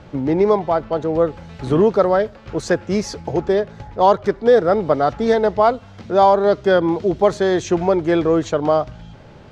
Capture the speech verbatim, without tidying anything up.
Minimum पाँच पाँच over ज़रूर करवाएं, उससे तीस होते हैं। और कितने रन बनाती है नेपाल, और ऊपर से शुभमन गिल, रोहित शर्मा